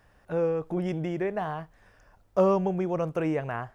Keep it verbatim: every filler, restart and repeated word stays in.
เออกูยินดีด้วยนะเออมึงมีวงดนตรียังนะ